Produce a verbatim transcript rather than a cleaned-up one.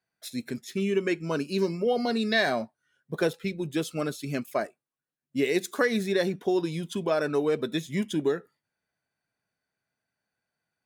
actually continue to make money, even more money now, because people just want to see him fight. Yeah, it's crazy that he pulled a YouTuber out of nowhere, but this YouTuber